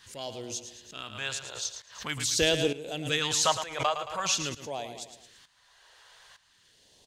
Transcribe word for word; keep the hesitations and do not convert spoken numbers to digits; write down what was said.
Father's uh, business. We've said that it unveils something about the person of Christ.